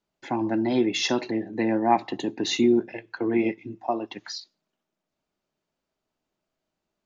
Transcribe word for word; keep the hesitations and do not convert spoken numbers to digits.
from the Navy shortly thereafter to pursue a career in politics.